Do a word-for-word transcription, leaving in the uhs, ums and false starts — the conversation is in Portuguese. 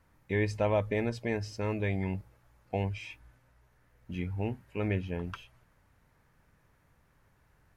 Eu estava apenas pensando em um punch de rum flamejante.